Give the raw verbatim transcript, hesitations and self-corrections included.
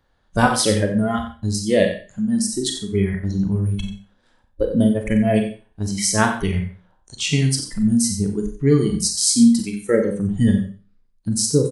Vassar had not as yet commenced his career as an orator, but night after night, as he sat there, the chance of commencing it with brilliance seemed to be further from him, and still